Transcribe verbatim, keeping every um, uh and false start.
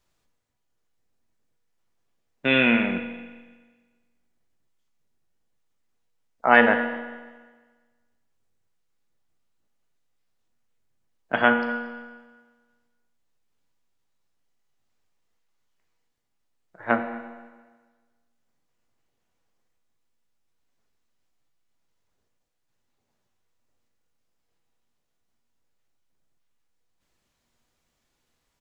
Hmm, aynen. Aha, aha.